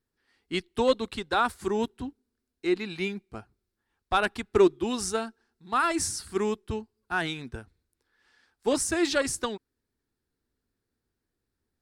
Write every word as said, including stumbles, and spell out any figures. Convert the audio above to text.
E todo o que dá fruto, ele limpa, para que produza mais fruto ainda. Vocês já estão